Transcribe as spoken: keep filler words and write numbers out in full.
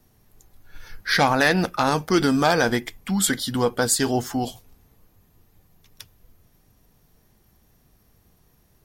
Charlène a un peu de mal avec tout ce qui doit passer au four.